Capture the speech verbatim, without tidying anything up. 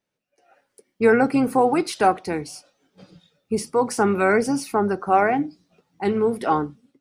You're looking for witch-doctors! He spoke some verses from the Koran and moved on.